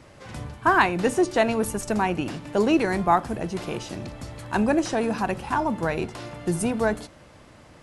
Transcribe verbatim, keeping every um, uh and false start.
Hi, this is Jenny with System I D, the leader in barcode education. I'm going to show you how to calibrate the Zebra